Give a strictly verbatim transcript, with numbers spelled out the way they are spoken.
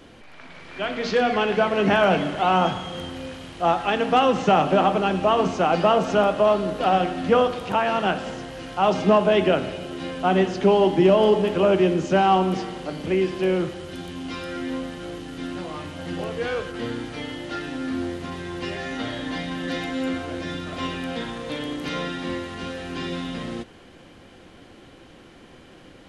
Danke sehr, meine Damen und Herren. Uh, uh, eine Balsa, wir haben ein Balsa, ein Balsa von uh, Gjort Kayanas aus Norwegen. And it's called The Old Nickelodeon Sound. And please do. Come on, all of you.